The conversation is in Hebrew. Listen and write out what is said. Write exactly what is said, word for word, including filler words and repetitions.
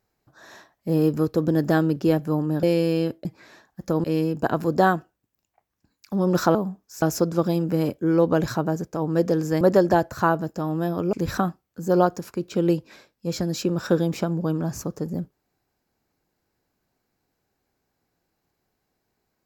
ואותו בן אדם מגיע ואומר, אתה אומר, בעבודה, אומרים לך לא, לעשות דברים ולא בא לך, ואז אתה עומד על זה, עומד על דעתך ואתה אומר, לא, סליחה, זה לא התפקיד שלי, יש אנשים אחרים שאמורים לעשות את זה.